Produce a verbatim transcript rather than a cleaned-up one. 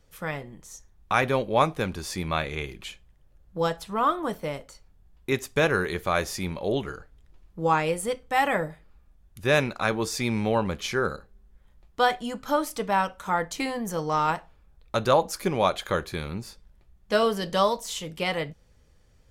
Friends. I don't want them to see my age. What's wrong with it? It's better if I seem older. Why is it better? Then I will seem more mature. But you post about cartoons a lot. Adults can watch cartoons. Those adults should get a